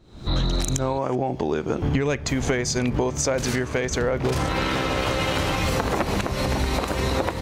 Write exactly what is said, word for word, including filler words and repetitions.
No, I won't believe it. You're like Two-Face and both sides of your face are ugly.